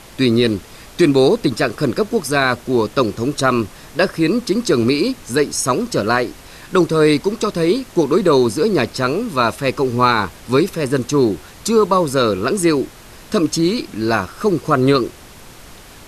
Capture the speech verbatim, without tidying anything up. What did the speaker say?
Tuy nhiên, tuyên bố tình trạng khẩn cấp quốc gia của Tổng thống Trump đã khiến chính trường Mỹ dậy sóng trở lại, đồng thời cũng cho thấy cuộc đối đầu giữa Nhà Trắng và phe Cộng hòa với phe Dân Chủ chưa bao giờ lắng dịu, thậm chí là không khoan nhượng.